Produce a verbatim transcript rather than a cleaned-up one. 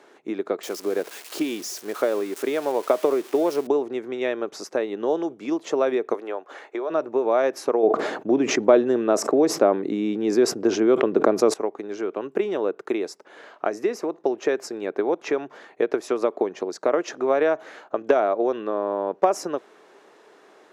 или, как сейчас говорят, кейс Михаила Ефремова, который тоже был в невменяемом состоянии, но он убил человека в нем, и он отбывает срок, будучи больным насквозь там, и неизвестно, доживет он до конца срока и не живет. Он принял этот крест, а здесь вот, получается, нет. И вот чем это все закончилось. Короче говоря, да, он пасынок.